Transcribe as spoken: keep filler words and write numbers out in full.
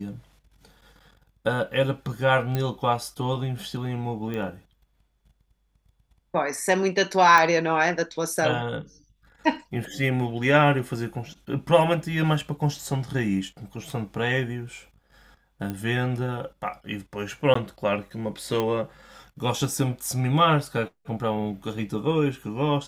uh, era pegar nele quase todo e investi-lo em imobiliário. Pois, isso é muito a tua área, não é? Da atuação. Uh, investir em imobiliário, fazer constru... provavelmente ia mais para construção de raiz, construção de prédios, a venda, pá, e depois pronto, claro que uma pessoa gosta sempre de se mimar, se calhar comprar um carrito a dois que gosta,